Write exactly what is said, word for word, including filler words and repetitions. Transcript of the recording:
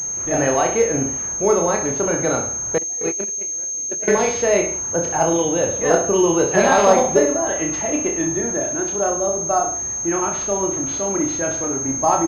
and they like it, and more than likely somebody's going to basically imitate your recipe. But they might say, let's add a little this, or yeah. let's put a little this. And hey, that's I the like whole thing about it, and take it and do that. And that's what I love about, you know, I've stolen from so many chefs, whether it be Bobby